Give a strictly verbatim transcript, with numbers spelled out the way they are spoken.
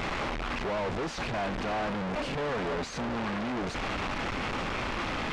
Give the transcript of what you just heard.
while this cat died in the carrier someone used